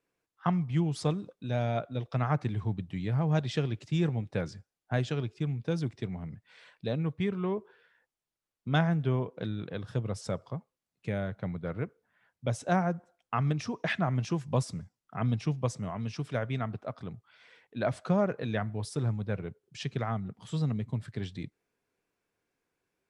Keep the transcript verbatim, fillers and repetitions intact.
عم بيوصل ل... للقناعات اللي هو بده إياها، وهذه شغلة كتير ممتازة. هاي شغلة كتير ممتازة وكتير مهمة، لأنه بيرلو ما عنده الخبرة السابقة ك... كمدرب، بس قاعد عم نشوف، إحنا عم نشوف بصمة عم نشوف بصمة وعم نشوف لاعبين عم بتأقلموا. الأفكار اللي عم بوصلها مدرب بشكل عام، خصوصا لما يكون فكر جديد،